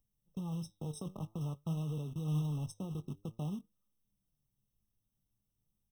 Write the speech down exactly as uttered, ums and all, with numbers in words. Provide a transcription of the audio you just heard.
nájsť spôsob, ako zapájať regionálne mesta do týchto tém?